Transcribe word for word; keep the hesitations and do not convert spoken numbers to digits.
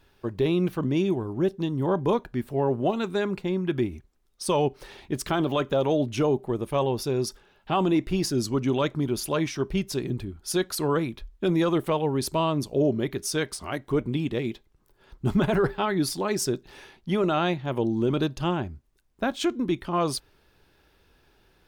ordained for me were written in your book before one of them came to be. So it's kind of like that old joke where the fellow says, how many pieces would you like me to slice your pizza into, six or eight? And the other fellow responds, oh, make it six. I couldn't eat eight. No matter how you slice it, you and I have a limited time. That shouldn't be cause